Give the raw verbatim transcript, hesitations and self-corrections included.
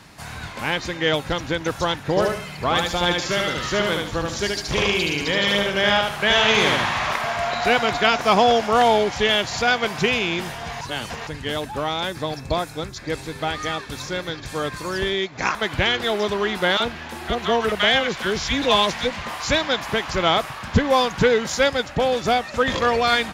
Massengale comes into front court. Right side Simmons. Simmons from sixteen. In and out. Down in. Simmons got the home roll. She has seventeen. Massengale drives on Buckland. Skips it back out to Simmons for a three. Got McDaniel with a rebound. Comes over to Bannister. She lost it. Simmons picks it up. Two on two. Simmons pulls up. Free throw line.